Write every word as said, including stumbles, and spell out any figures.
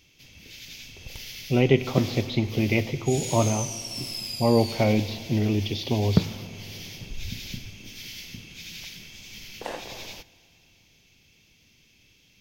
Related concepts include ethical, honour, moral codes and religious laws.